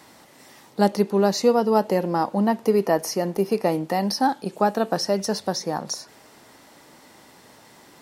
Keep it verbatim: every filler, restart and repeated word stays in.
La tripulació va dur a terme una activitat científica intensa i quatre passeigs espacials.